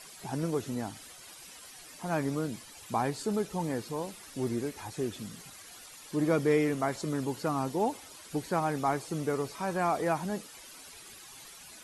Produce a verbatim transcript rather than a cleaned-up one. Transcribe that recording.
받는 것이냐? 하나님은 말씀을 통해서 우리를 다스리십니다. 우리가 매일 말씀을 묵상하고 묵상할 말씀대로 살아야 하는